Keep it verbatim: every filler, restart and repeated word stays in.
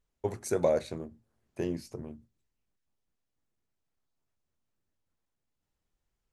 Ou porque você baixa, né? Tem isso também.